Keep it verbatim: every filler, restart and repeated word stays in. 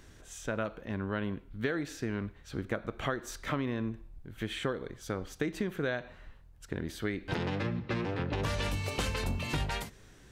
set up and running very soon. So we've got the parts coming in just shortly. So stay tuned for that. It's gonna be sweet.